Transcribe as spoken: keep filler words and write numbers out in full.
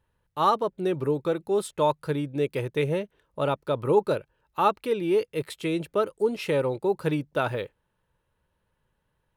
आप अपने ब्रोकर को स्टॉक खरीदने कहते हैं और आपका ब्रोकर आपके लिए एक्सचेंज पर उन शेयरों को खरीदता है।